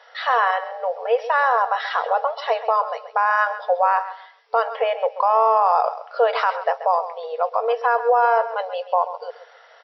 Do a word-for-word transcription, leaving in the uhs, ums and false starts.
ค่ะหนูไม่ทราบอะค่ะว่าต้องใช้ฟอร์มไหนบ้างเพราะว่าตอนเทรนหนูก็เคยทำแต่ฟอร์มนี้แล้วก็ไม่ทราบว่ามันมีฟอร์มอื่น